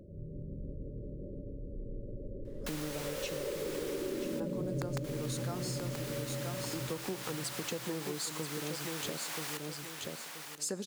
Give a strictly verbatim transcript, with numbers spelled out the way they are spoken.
Nakonec zazní rozkaz, rozkaz útoku a nespočetné vojsko vyrazí včas, vyrazí včas.